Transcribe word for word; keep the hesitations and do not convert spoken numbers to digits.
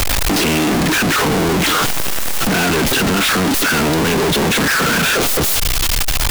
being controlled, added to the fruits and labeled overdrive.